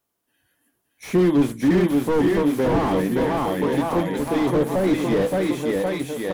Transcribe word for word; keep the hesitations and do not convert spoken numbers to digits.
She was beautiful from behind, but he couldn't see her face yet.